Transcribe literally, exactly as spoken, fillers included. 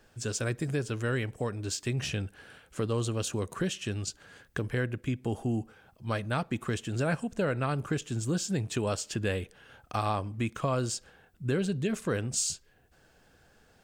And I think that's a very important distinction for those of us who are Christians compared to people who might not be Christians. And I hope there are non-Christians listening to us today, um, because there's a difference